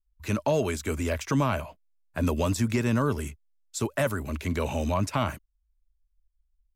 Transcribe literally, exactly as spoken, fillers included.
can always go the extra mile, and the ones who get in early so everyone can go home on time.